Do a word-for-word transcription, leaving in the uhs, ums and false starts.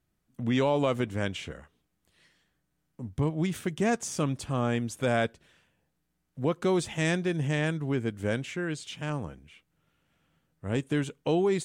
We all love adventure. But we forget sometimes that what goes hand in hand with adventure is challenge, right? There's always